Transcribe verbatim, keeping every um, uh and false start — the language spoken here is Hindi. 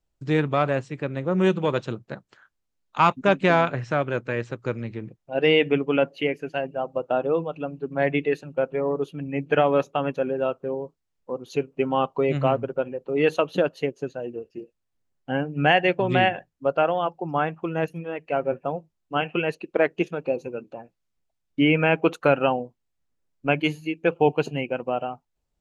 देर बाद ऐसे करने के बाद मुझे तो बहुत अच्छा लगता है। आपका क्या बिल्कुल। हिसाब रहता है ये सब करने के लिए? अरे बिल्कुल अच्छी एक्सरसाइज आप बता रहे हो, मतलब जो मेडिटेशन कर रहे हो और उसमें निद्रा अवस्था में चले जाते हो और सिर्फ दिमाग को हम्म हम्म, एकाग्र कर लेते हो, ये सबसे अच्छी एक्सरसाइज होती है। हैं? मैं देखो, जी। मैं बता रहा हूँ आपको माइंडफुलनेस में मैं क्या करता हूँ। माइंडफुलनेस की प्रैक्टिस में कैसे करता हूँ कि मैं कुछ कर रहा हूँ, मैं किसी चीज पे फोकस नहीं कर पा रहा,